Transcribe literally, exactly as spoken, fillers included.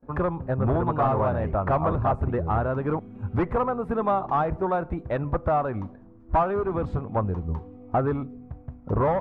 വിക്രം എന്ന സിനിമ കാണുവാനായിട്ടാണ് കമൽഹാസന്റെ ആരാധകരും. വിക്രം എന്ന സിനിമ ആയിരത്തി തൊള്ളായിരത്തി എൺപത്തി ആറിൽ പഴയൊരു വെർഷൻ വന്നിരുന്നു. അതിൽ റോ